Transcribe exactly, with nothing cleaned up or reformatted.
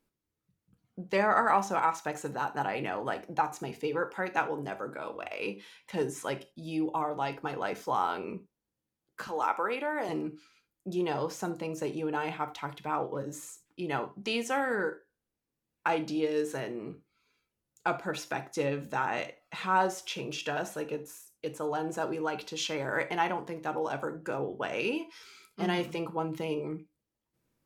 There are also aspects of that that I know, like, that's my favorite part that will never go away, 'cause, like, you are, like, my lifelong collaborator, and, you know, some things that you and I have talked about was, you know, these are ideas and a perspective that has changed us, like, it's it's a lens that we like to share, and I don't think that'll ever go away, and I Mhm. think one thing